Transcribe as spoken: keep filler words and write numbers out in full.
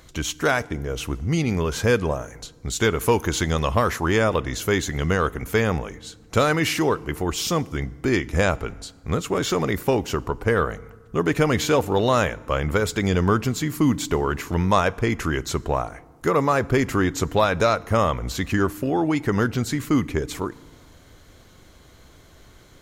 distracting us with meaningless headlines instead of focusing on the harsh realities facing American families. Time is short before something big happens, and that's why so many folks are preparing. They're becoming self-reliant by investing in emergency food storage from My Patriot Supply. Go to my patriot supply dot com and secure four-week emergency food kits for